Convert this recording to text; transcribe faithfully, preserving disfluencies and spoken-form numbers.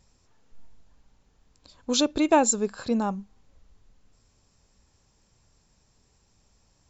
уже привязывай к хренам